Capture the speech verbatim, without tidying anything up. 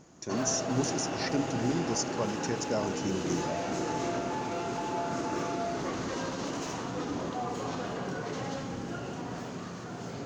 Tens muss es bestimmte Mindestqualitätsgarantien geben.